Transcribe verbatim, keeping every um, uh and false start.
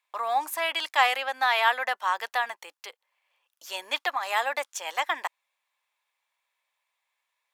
Wrong സൈഡിൽ കയറി വന്ന അയാളുടെ ഭാഗത്താണ് തെറ്റ്. എന്നിട്ടും അയാളുടെ ചെല കണ്ട